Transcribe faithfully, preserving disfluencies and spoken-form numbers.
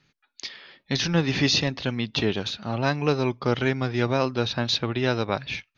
És un edifici entre mitgeres, a l'angle del carrer medieval de Sant Cebrià de Baix.